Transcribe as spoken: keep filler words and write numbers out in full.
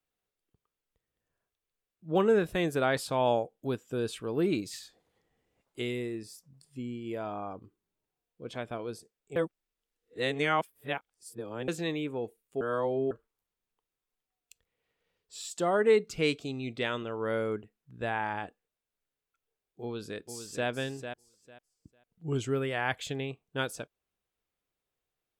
one of the things that I saw with this release is the, um, which I thought was, and now Resident Evil four started taking you down the road that, what was it, what was seven, it? seven was really actiony, not seven.